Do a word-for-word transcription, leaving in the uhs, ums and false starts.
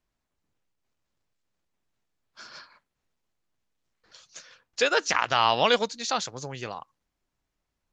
真的假的？王力宏最近上什么综艺了？